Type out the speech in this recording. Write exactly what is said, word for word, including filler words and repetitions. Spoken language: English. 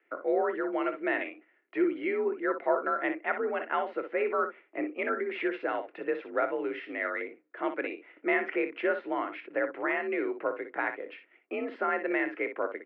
or you're one of many, do you, your partner, and everyone else a favor and introduce yourself to this revolutionary company. Manscaped just launched their brand new Perfect Package. Inside the Manscaped Perfect